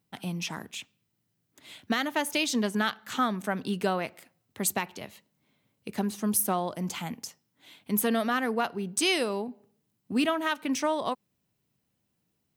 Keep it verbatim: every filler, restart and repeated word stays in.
in charge. Manifestation does not come from egoic perspective. It comes from soul intent. And so no matter what we do, we don't have control over